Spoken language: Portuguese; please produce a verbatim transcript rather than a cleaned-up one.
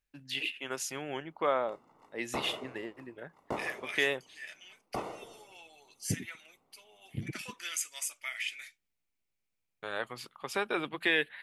destino, assim, um único a, a existir nele, né? É, porque... é muito... seria muito... muita arrogância da nossa parte, né? É, com, com certeza, porque